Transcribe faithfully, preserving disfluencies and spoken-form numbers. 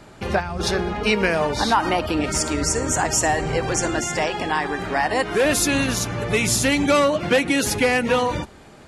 thousand emails. I'm not making excuses. I've said it was a mistake and I regret it. This is the single biggest scandal